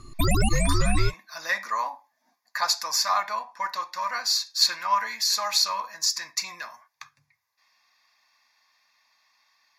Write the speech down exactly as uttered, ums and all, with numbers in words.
Clarín Allegro, Castelsardo, Porto Torres, Sonori, Sorso, and Stintino.